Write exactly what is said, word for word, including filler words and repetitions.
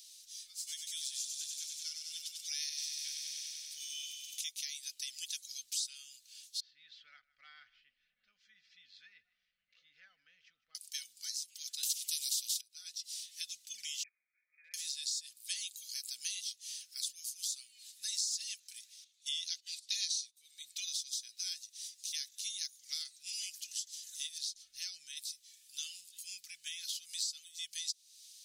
foi que os estudantes perguntaram muito por ética, por, por que, que ainda tem muita corrupção, se isso era praxe. Então eu fiz, fiz ver que realmente o papel mais importante que tem na sociedade é do político, que deve exercer bem, corretamente, a sua função. Nem sempre, e acontece, como em toda a sociedade, que aqui e acolá, muitos, eles realmente não cumprem bem a sua missão de bem